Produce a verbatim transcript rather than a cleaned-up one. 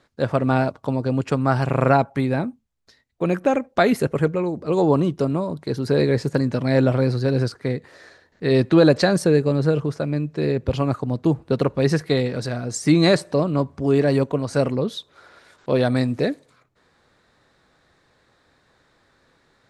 de forma como que mucho más rápida. Conectar países, por ejemplo, algo, algo bonito, ¿no? Que sucede gracias al Internet y las redes sociales es que eh, tuve la chance de conocer justamente personas como tú, de otros países que, o sea, sin esto no pudiera yo conocerlos, obviamente.